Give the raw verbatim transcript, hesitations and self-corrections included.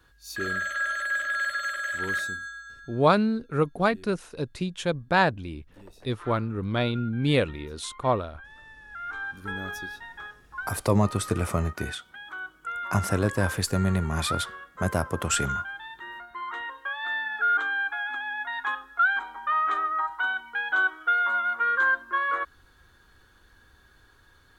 семь, восемь. One requiteth a teacher badly if one remain merely a scholar. Αυτόματος τηλεφωνητής. Αν θέλετε αφήστε μήνυμά σας μετά από το σήμα.